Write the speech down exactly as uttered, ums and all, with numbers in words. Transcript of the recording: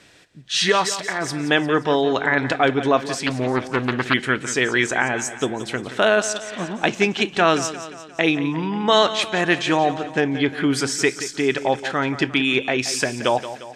just as memorable, and I would love to see more of them in the future of the series as the ones from the first. Uh-huh. I think it does a much better job than Yakuza six did of trying to be a send-off